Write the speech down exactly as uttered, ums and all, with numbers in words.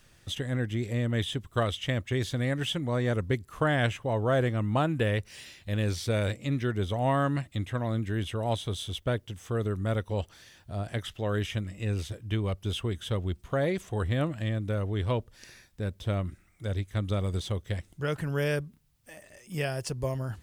Monster Energy A M A Supercross champ Jason Anderson, well, he had a big crash while riding on Monday and has uh, injured his arm. Internal injuries are also suspected. Further medical uh, exploration is due up this week. So we pray for him, and uh, we hope that um, that he comes out of this okay. Broken rib, yeah, it's a bummer.